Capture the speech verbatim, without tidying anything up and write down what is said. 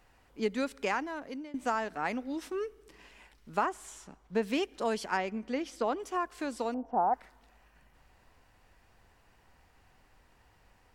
Ihr dürft gerne in den Saal reinrufen. Was bewegt euch eigentlich Sonntag für Sonntag